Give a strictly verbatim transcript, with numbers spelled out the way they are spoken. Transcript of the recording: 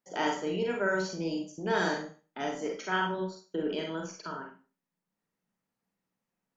as the universe needs none as it travels through endless time.